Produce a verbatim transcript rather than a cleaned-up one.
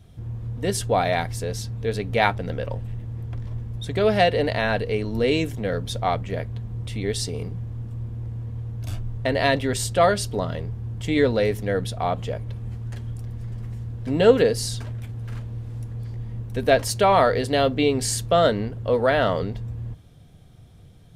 This y-axis, there's a gap in the middle. So go ahead and add a lathe N U R B S object to your scene, and add your star spline to your lathe N U R B S object. Notice that that star is now being spun around